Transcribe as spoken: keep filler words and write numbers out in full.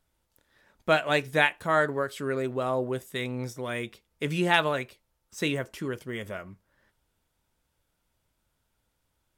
But, like, that card works really well with things like, if you have, like, say you have two or three of them,